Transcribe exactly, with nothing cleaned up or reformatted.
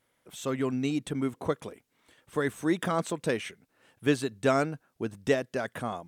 so you'll need to move quickly. For a free consultation, visit done with debt dot com.